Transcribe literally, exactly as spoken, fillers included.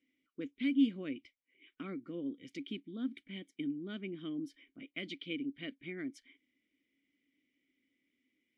With Peggy Hoyt, our goal is to keep loved pets in loving homes by educating pet parents